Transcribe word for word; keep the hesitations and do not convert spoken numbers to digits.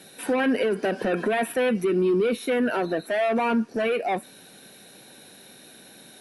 One is the progressive diminution of the Farallon plate of